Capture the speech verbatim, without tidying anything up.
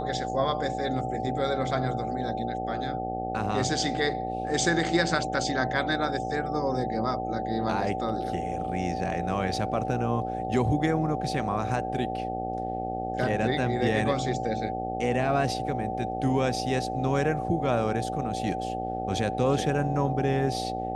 que se jugaba a P C en los principios de los años dos mil aquí en España. Ajá. Y ese sí que, ese elegías hasta si la carne era de cerdo o de kebab, la que iba al estadio. Ay, qué risa, no, esa parte no. Yo jugué uno que se llamaba Hat Trick. Que era también, ¿y de qué consiste ese? Era básicamente, tú hacías, no eran jugadores conocidos, o sea, todos sí. eran nombres